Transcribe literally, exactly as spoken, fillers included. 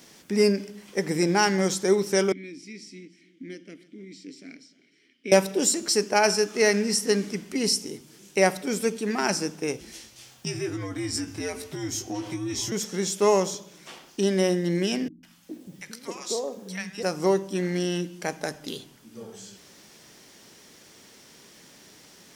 πλην εκ δυνάμεως Θεού θέλω με ζήσει με ταυτού εις εσάς. Εαυτούς εξετάζετε αν είστε εν τη πίστη, εαυτούς δοκιμάζετε. Ήδη γνωρίζετε αυτούς ότι ο Ιησούς Χριστός είναι εν ημίν, εκτός και αν τα δόκιμη κατά τι.